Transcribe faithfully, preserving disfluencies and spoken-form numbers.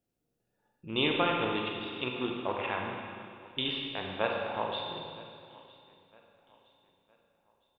Nearby villages include Ogham, East and West Horsley.